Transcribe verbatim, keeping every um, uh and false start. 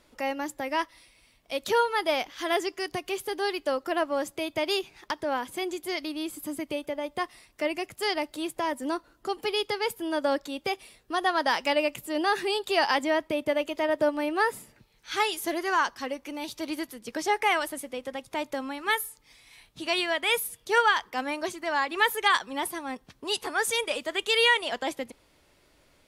迎えましたが、え今日まで原宿竹下通りとコラボをしていたり、あとは先日リリースさせていただいたガルガクツーラッキースターズのコンプリートベストなどを聞いて、まだまだガルガクツーの雰囲気を味わっていただけたらと思います。はい、それでは軽くね一人ずつ自己紹介をさせていただきたいと思います。比嘉優愛です。今日は画面越しではありますが、皆様に楽しんでいただけるように私たち